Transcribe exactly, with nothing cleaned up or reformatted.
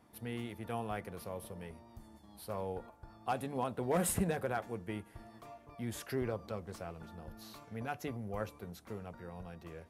It's me. If you don't like it, it's also me. So I didn't want, the worst thing that could happen would be you screwed up Douglas Adams' notes. I mean, that's even worse than screwing up your own idea.